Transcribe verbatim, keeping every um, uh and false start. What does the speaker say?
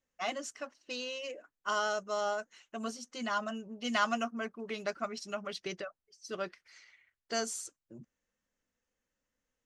Kleines Café, aber da muss ich die Namen, die Namen noch mal googeln, da komme ich dann noch mal später auf dich zurück. Das